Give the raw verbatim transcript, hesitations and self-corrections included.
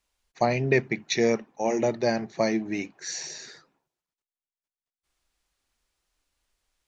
Find a picture older than five weeks.